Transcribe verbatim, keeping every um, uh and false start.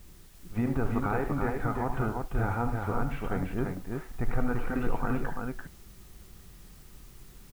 Wem das Reiben der Karotte per Hand zu anstrengend ist, der kann natürlich auch eine